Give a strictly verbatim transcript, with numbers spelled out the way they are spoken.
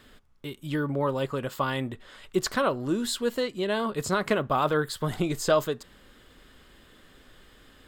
it, you're more likely to find it's kind of loose with it, you know? It's not going to bother explaining itself. It